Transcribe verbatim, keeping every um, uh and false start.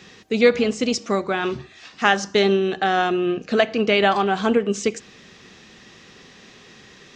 The European Cities Programme has been um, collecting data on one hundred six